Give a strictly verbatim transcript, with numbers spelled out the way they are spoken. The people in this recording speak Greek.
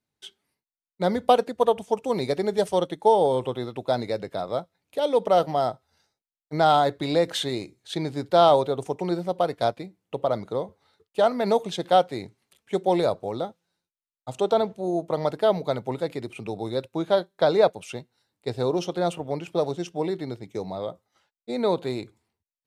να μην πάρει τίποτα του Φορτούνη. Γιατί είναι διαφορετικό το ότι δεν του κάνει για εντεκάδα. Και άλλο πράγμα να επιλέξει συνειδητά ότι το Φορτούνη δεν θα πάρει κάτι, το παραμικρό. Και αν με ενόχλησε κάτι πιο πολύ απ' όλα, αυτό ήταν που πραγματικά μου έκανε πολύ κακή εντύπωση του Μπουγιέτ, που είχα καλή άποψη και θεωρούσα ότι είναι ένας προπονητής που θα βοηθήσει πολύ την εθνική ομάδα. Είναι ότι